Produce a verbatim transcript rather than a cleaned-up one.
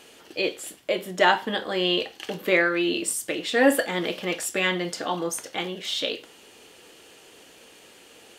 It's, it's definitely very spacious and it can expand into almost any shape.